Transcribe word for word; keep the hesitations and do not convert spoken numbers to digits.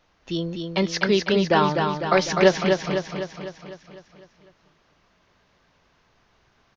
and scraping down or sgraffiti.